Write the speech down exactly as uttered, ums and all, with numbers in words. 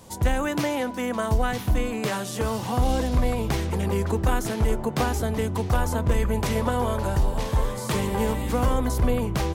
Stay with me and be my wifey as you're holding me. And ndikupasa, ndikupasa, ndikupasa, baby, ntima wanga. Can you promise me